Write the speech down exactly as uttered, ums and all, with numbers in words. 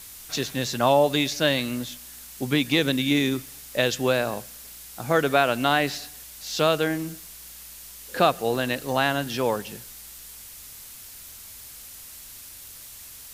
righteousness, and all these things will be given to you as well. I heard about a nice southern couple in Atlanta, Georgia.